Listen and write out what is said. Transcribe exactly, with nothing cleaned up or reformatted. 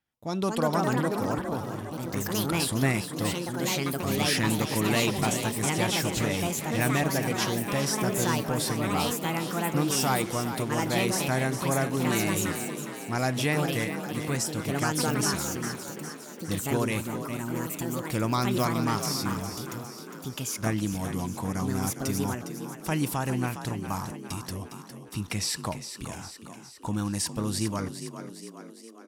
Quando, Quando trovano il mio corpo, il sonetto, uscendo con, uscendo con lei basta che schiaccio play. E la merda che c'ho in testa per un po' se ne va. Non sai quanto vorrei stare ancora con i miei, ma la gente di questo che cazzo ne sa? Del cuore che lo mando al massimo. Dagli modo ancora un attimo, fagli fare un altro battito finché scoppia come un esplosivo al